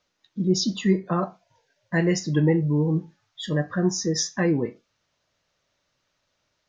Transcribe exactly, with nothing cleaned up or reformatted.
Il est situé à à l'est de Melbourne sur la Princes Highway.